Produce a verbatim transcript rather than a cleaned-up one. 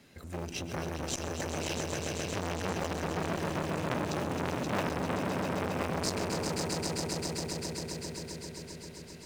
Voci dalla sua